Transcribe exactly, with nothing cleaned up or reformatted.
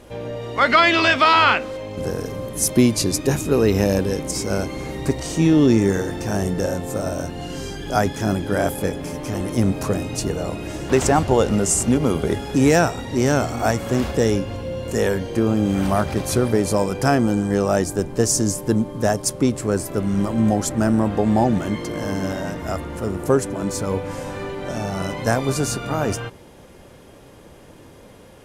We're going to live on! The speech has definitely had its uh, peculiar kind of uh, iconographic kind of imprint, you know. They sample it in this new movie. Yeah, yeah. I think they, they're doing market surveys all the time and realize that this is the, that speech was the m most memorable moment uh, for the first one, so uh, that was a surprise.